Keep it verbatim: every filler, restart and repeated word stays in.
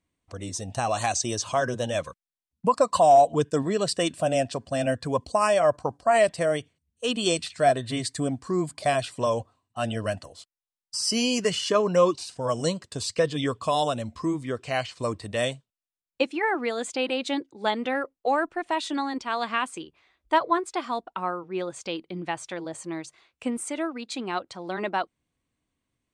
Properties in Tallahassee is harder than ever. Book a call with the Real Estate Financial Planner to apply our proprietary eighty-eight strategies to improve cash flow on your rentals. See the show notes for a link to schedule your call and improve your cash flow today. If you're a real estate agent, lender, or professional in Tallahassee that wants to help our real estate investor listeners, consider reaching out to learn about